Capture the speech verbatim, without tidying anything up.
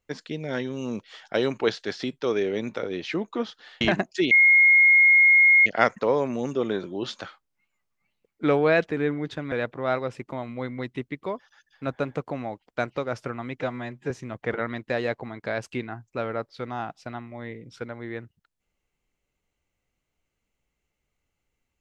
esquina hay un hay un puestecito de venta de chucos y sí, a todo mundo les gusta. Lo voy a tener mucho en mente a probar algo así como muy, muy típico. No tanto como tanto gastronómicamente, sino que realmente haya como en cada esquina. La verdad suena, suena muy, suena muy bien.